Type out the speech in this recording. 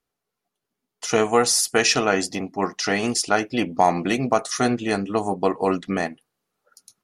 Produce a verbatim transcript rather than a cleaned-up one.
Travers specialized in portraying slightly bumbling but friendly and lovable old men.